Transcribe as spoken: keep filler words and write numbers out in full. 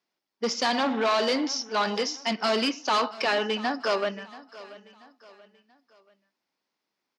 the son of Rollins Londis, an early South Carolina governor.